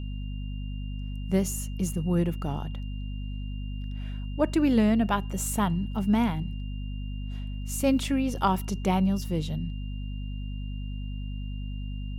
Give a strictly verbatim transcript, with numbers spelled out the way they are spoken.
This is the Word of God. What do we learn about the Son of Man? Centuries after Daniel's vision,